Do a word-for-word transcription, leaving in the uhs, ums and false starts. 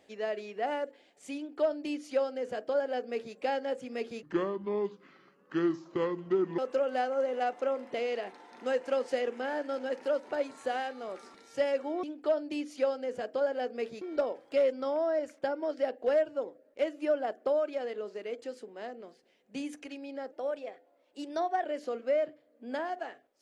Solidaridad sin condiciones a todas las mexicanas y mexicanos que están del otro lado de la frontera, nuestros hermanos, nuestros paisanos, según sin condiciones a todas las mexicanas que no estamos de acuerdo, es violatoria de los derechos humanos, discriminatoria y no va a resolver nada.